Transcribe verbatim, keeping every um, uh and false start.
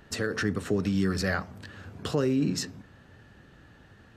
Territory before the year is out. Please